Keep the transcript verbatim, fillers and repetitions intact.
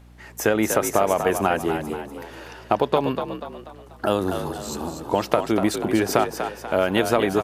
Celý sa stáva beznádejný. A potom konštatujú biskupy, že sa nevzali do